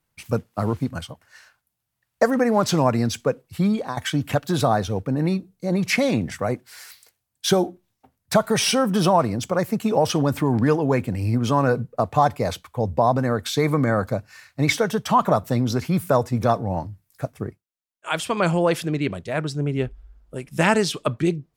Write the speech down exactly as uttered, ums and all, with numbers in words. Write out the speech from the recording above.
but I repeat myself. Everybody wants an audience, but he actually kept his eyes open and he and he changed, right? So Tucker served his audience, but I think he also went through a real awakening. He was on a, a podcast called Bob and Eric Save America, and he started to talk about things that he felt he got wrong. Cut three. I've spent my whole life in the media. My dad was in the media. Like, that is a big